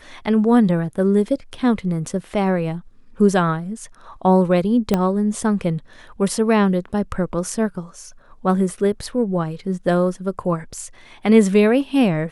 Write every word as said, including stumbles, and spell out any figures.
and wonder at the livid countenance of Faria, whose eyes, already dull and sunken, were surrounded by purple circles, while his lips were white as those of a corpse, and his very hair